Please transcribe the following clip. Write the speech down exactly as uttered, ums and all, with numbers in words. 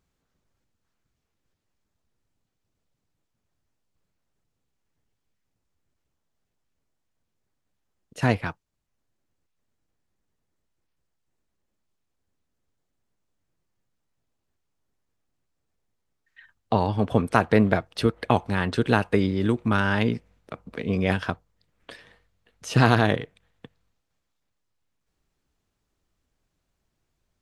ใช่ครับอ๋อของผมตัดเป็นแบบชุดออกงานชุดราตรีลูกไม้แบบอย่างเงี้ยครับใช่